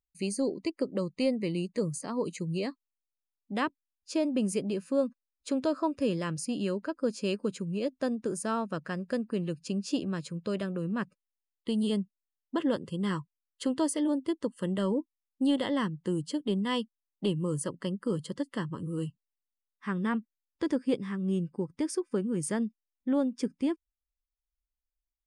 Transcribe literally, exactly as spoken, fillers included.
ví dụ tích cực đầu tiên về lý tưởng xã hội chủ nghĩa. Đáp, trên bình diện địa phương, chúng tôi không thể làm suy yếu các cơ chế của chủ nghĩa tân tự do và cán cân quyền lực chính trị mà chúng tôi đang đối mặt. Tuy nhiên, bất luận thế nào, chúng tôi sẽ luôn tiếp tục phấn đấu, như đã làm từ trước đến nay, để mở rộng cánh cửa cho tất cả mọi người. Hàng năm, tôi thực hiện hàng nghìn cuộc tiếp xúc với người dân, luôn trực tiếp